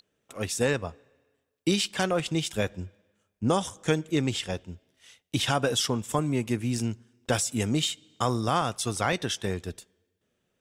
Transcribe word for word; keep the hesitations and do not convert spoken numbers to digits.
euch selber. Ich kann euch nicht retten, noch könnt ihr mich retten. Ich habe es schon von mir gewiesen, dass ihr mich, Allah, zur Seite stelltet.